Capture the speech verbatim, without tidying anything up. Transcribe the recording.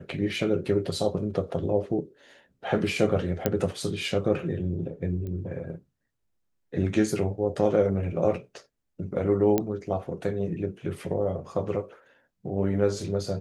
كبير، شجر كبير انت صعب ان انت تطلعه فوق. بحب الشجر، يعني بحب تفاصيل الشجر، ال- ال- الجذر وهو طالع من الأرض يبقى له لون، ويطلع فوق تاني يقلب لفروع خضراء، وينزل مثلا